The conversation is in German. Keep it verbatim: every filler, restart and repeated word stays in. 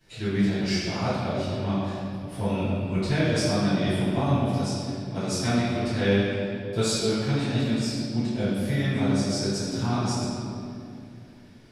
Kilometer gespart, weil ich immer vom Hotel, das war in der Nähe vom Bahnhof, das war das Scandic Hotel, das äh, kann ich eigentlich ganz gut empfehlen, weil das ist sehr zentral ist.